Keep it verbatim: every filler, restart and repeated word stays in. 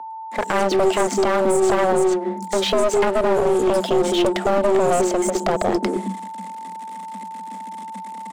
Her eyes were cast down in silence, and she was evidently thinking as she tore the lace of his doublet.